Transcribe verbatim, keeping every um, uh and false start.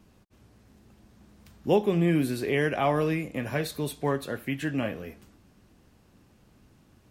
Local news is aired hourly and high school sports are featured nightly.